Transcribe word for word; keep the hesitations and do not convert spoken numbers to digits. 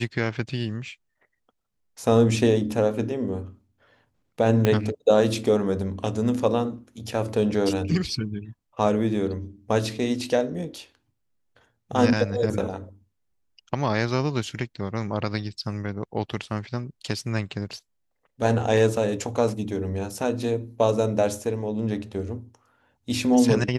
kıyafeti giymiş. Sana bir şey itiraf edeyim mi? Ben reklamı Efendim. daha hiç görmedim. Adını falan iki hafta önce Ciddi mi öğrendim. söylüyorum? Harbi diyorum. Başka hiç gelmiyor ki. Anca Yani evet. mesela. Ama Ayaz Ağa'da da sürekli var oğlum. Arada gitsen böyle otursan falan kesin denk gelirsin. Ben Ayaza'ya çok az gidiyorum ya. Sadece bazen derslerim olunca gidiyorum. İşim olmadı. Seneye